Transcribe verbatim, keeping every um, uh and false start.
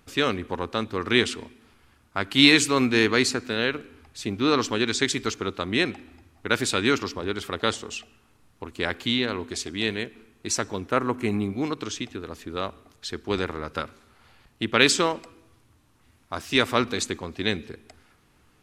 y por lo tanto el riesgo. Aquí es donde vais a tener sin duda los mayores éxitos, pero también, gracias a Dios, los mayores fracasos, porque aquí a lo que se viene es a contar lo que en ningún otro sitio de la ciudad se puede relatar. Y para eso hacía falta este continente.